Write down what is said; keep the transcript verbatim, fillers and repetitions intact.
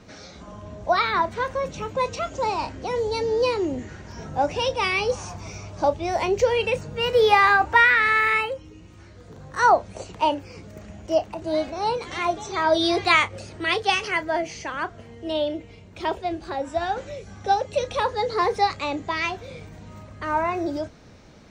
Wow, chocolate, chocolate, chocolate. Yum, yum, yum. Okay, guys. Hope you enjoyed this video. Bye. Oh, and didn't I tell you that my dad have a shop named Kelvin Puzzle? Go to Kelvin Puzzle and buy our new